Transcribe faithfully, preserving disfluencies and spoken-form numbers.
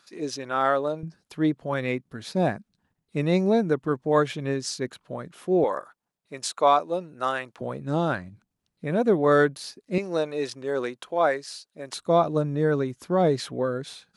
is in Ireland three point eight percent. In England, the proportion is six point four. In Scotland, nine point nine. In other words, England is nearly twice and Scotland nearly thrice worse